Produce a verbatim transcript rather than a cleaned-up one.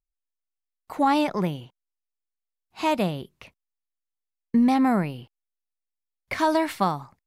quietly, headache, memory, colorful.